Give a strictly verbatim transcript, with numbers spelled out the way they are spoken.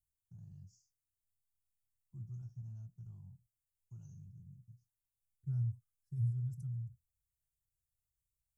Es cultura general, pero fuera de mis límites. Claro, sí, honestamente.